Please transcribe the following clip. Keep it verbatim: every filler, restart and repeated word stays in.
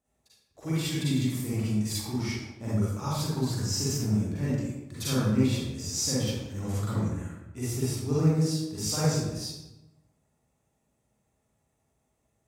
Quick strategic thinking is crucial, and with obstacles consistently impending, determination is essential in overcoming them. It's this willingness, decisiveness,